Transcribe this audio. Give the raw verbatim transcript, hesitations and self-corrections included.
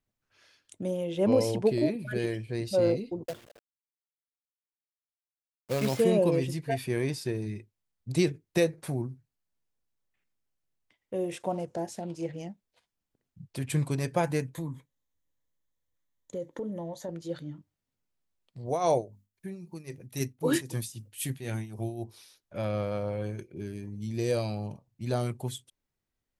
Mais j'aime aussi OK, beaucoup, moi, je les vais je vais films, heu, essayer. Heu, Tu mon film sais, heu, je sais comédie pas, préféré, c'est Dead Deadpool. heu, je connais pas, ça me dit rien. Tu tu ne connais pas Deadpool? Deadpool, non, ça me dit rien. Waouh! Tu ne connais pas Deadpool, Oui. c'est un si super-héros, heu heu, il est en il a un costume